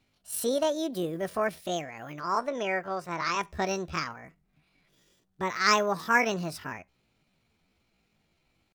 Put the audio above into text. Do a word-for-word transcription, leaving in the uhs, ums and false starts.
See that you do before Pharaoh and all the miracles that I have put in power, but I will harden his heart,